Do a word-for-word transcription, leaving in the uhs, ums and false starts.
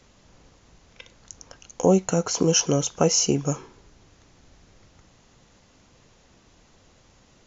ой как смешно спасибо